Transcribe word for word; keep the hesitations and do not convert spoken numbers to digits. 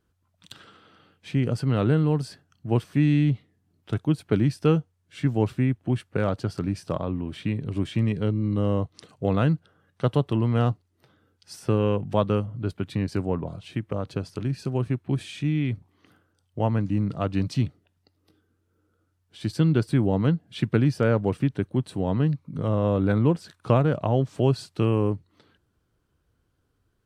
Și asemenea landlords vor fi trecuți pe listă și vor fi puși pe această listă a rușinii în uh, online, ca toată lumea să vadă despre cine se vorba. Și pe această listă vor fi puși și oameni din agenții. Și sunt destui oameni și pe lista aia vor fi trecuți oameni, uh, landlords, care au fost uh,